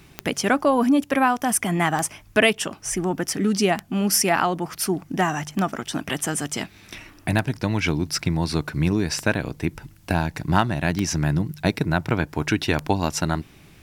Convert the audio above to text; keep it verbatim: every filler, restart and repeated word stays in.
päť rokov, hneď prvá otázka na vás. Prečo si vôbec ľudia musia alebo chcú dávať novoročné predsavzatia? Aj napriek tomu, že ľudský mozog miluje stereotyp, tak máme radi zmenu, aj keď na prvé počutie a pohľad sa nám